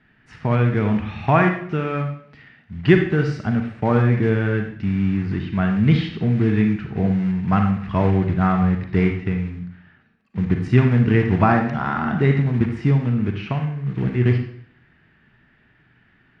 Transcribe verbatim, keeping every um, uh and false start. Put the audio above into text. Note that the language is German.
Folge und heute gibt es eine Folge, die sich mal nicht unbedingt um Mann, Frau, Dynamik, Dating und Beziehungen dreht, wobei na, Dating und Beziehungen wird schon so in die Richtung